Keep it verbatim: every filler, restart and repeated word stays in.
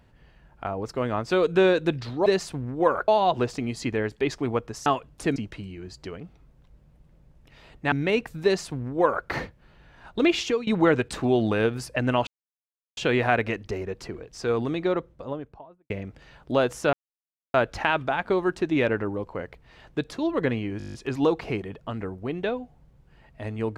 uh, what's going on. So the the draw this work all listing you see there is basically what the out to C P U is doing. Now make this work. Let me show you where the tool lives, and then I'll show you how to get data to it. So let me go to let me pause the game. Let's uh, uh, tab back over to the editor real quick. The tool we're going to use is located under Window, and you'll